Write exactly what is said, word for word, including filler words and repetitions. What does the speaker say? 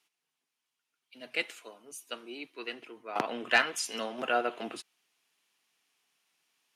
En aquest fons també hi podem trobar un gran nombre de composicions.